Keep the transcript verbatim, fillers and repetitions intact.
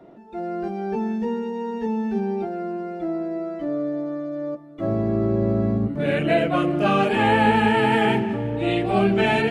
Me levantaré y volveré.